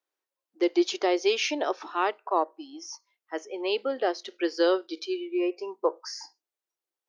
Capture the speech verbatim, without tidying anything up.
The digitization of hard copies has enabled us to preserve deteriorating books.